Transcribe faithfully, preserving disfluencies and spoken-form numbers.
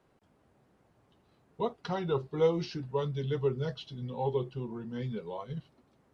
What kind of blow should one deliver next in order to remain alive?